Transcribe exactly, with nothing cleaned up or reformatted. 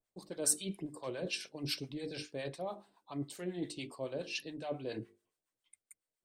Er besuchte das Eton College und studierte später am Trinity College in Dublin.